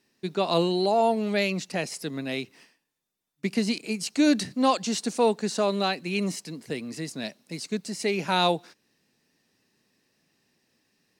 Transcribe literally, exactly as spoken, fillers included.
We've got a long-range testimony, because it's good not just to focus on like the instant things, isn't it? It's good to see how